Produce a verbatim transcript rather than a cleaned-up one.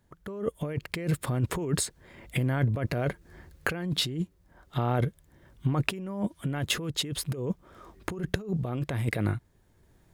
Doctor ᱳᱭᱮᱴᱠᱮᱨ ᱯᱷᱟᱱᱯᱷᱩᱰᱚᱥ ᱚᱤᱱᱟᱴ ᱵᱟᱨᱟᱴ ᱠᱨᱟᱧᱡᱤ ᱟᱨ ᱢᱟᱠᱤᱱᱳ nacho chips ᱫᱚ ᱯᱩᱨᱴᱷᱟᱹ ᱵᱟᱝ ᱛᱟᱦᱮᱸ ᱠᱟᱱᱟ ᱾